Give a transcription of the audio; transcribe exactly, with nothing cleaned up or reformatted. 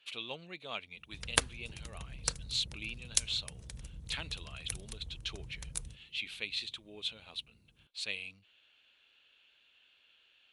After long regarding it with envy in her eyes and spleen in her soul, tantalized almost to torture, she faces towards her husband, saying,